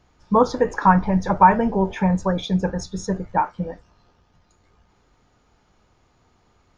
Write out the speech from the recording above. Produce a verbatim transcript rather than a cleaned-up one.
Most of its contents are bilingual translations of a specific document.